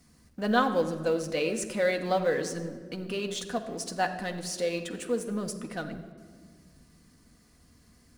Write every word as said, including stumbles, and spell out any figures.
The novels of those days carried lovers and engaged couples to that kind of stage which was the most becoming.